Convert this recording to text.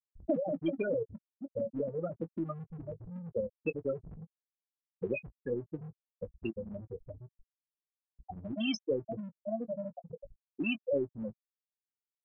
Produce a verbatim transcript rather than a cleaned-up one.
We could. But yeah, we're about fifty miles from Hudson, the Citizen, the West Station, that's people in Manchester. And the East Station, East Station is